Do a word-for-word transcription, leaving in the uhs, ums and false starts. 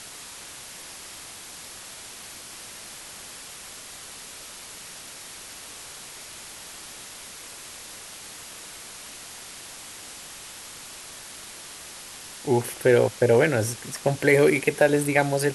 Uf, pero, pero bueno, es, es complejo. ¿Y qué tal es, digamos, el